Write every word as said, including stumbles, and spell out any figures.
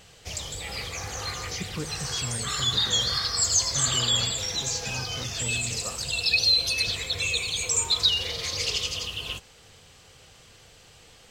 She put the sign on the door and they went to a small cafe nearby.